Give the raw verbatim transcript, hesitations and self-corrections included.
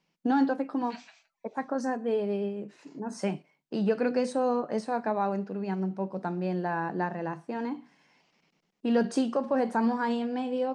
¿no? Entonces, como estas cosas de de, no sé, y yo creo que eso eso ha acabado enturbiando un poco también la las relaciones. Y los chicos, pues estamos ahí en medio